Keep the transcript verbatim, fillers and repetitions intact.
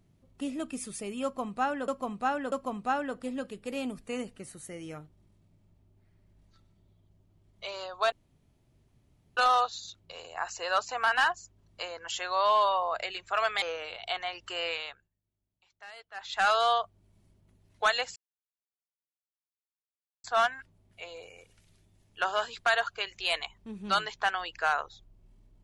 ¿Qué es lo que sucedió con Pablo? Con Pablo, con Pablo, ¿qué es lo que creen ustedes que sucedió? Eh, bueno, dos, eh, hace dos semanas eh, nos llegó el informe eh, en el que está detallado cuáles son eh, los dos disparos que él tiene, uh-huh. dónde están ubicados.